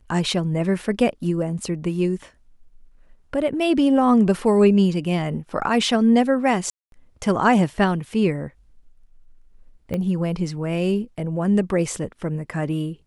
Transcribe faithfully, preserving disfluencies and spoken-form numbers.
"I shall never forget you," answered the youth. "But it may be long before we meet again, for I shall never rest till I have found Fear." Then he went his way and won the bracelet from the Cadi.